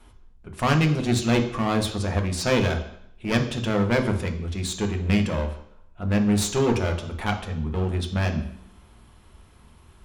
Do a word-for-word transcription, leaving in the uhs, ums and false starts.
But finding that his late prize was a heavy sailor, he emptied her of everything that he stood in need of, and then restored her to the captain with all his men.